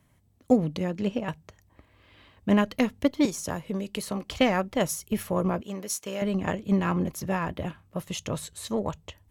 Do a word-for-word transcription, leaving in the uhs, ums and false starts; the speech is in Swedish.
odödlighet. Men att öppet visa hur mycket som krävdes i form av investeringar i namnets värde var förstås svårt.